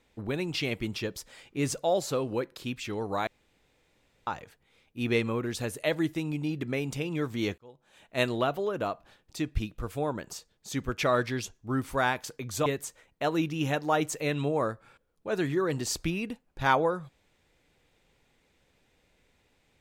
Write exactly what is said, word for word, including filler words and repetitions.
Winning championships is also what keeps your ride alive. eBay Motors has everything you need to maintain your vehicle and level it up to peak performance. Superchargers, roof racks, exhaust kits, L E D headlights, and more. Whether you're into speed, power,